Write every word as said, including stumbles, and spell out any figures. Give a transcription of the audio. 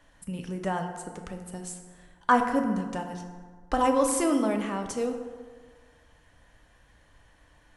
Neatly done, said the princess. I couldn't have done it, but I will soon learn how to.